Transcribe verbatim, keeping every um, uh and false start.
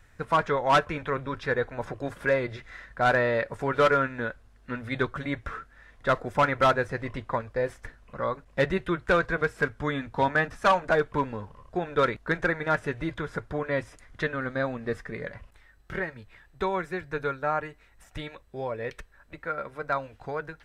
să faci o, o altă introducere, cum a făcut Fledge, care a fost doar în, în videoclip, cea cu Funny Brothers Editing Contest, mă rog. Editul tău trebuie să-l pui în coment sau îmi dai P M, cum dori. Când terminați editul să puneți channelul meu în descriere. Premii, douăzeci de dolari Steam Wallet, adică vă dau un cod